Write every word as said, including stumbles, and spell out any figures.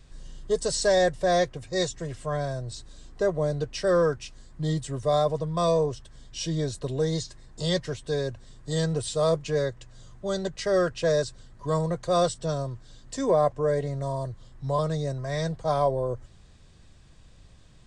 It's a sad fact of history, friends, that when the church needs revival the most, she is the least interested in the subject. When the church has grown accustomed to operating on money and manpower,